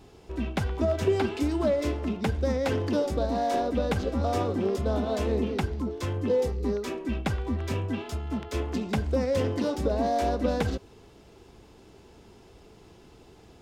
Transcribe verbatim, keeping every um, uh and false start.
The Milky Way, you think about it all night. Yeah. Did you think about it?